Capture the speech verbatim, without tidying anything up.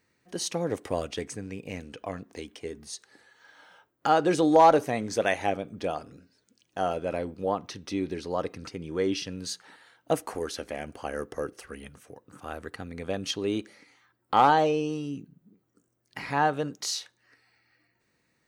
The start of projects in the end, aren't they, kids? Uh, there's a lot of things that I haven't done uh, that I want to do. There's a lot of continuations. Of course, A Vampire Part three and four and five are coming eventually. I haven't